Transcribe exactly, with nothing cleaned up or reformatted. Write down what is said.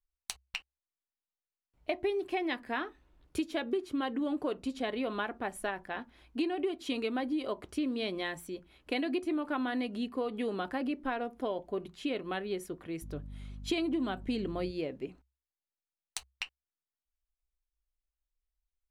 E piny Kenya ka, Tich Abich maduong' kod Tich Ariyo mar Pasaka gin odiechienge ma ji ok timie nyasi, kendo gitimo kamano e giko juma ka giparo tho kod chier mar Yesu Kristo, chieng' Jumapil moyiedhi.